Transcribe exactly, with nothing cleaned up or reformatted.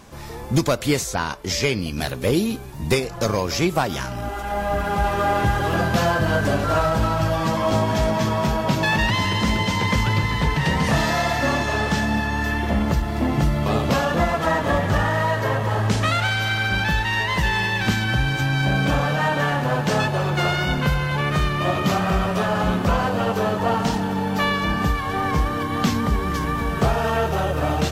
după piesa Genii Merveilles de Roger Vaillant.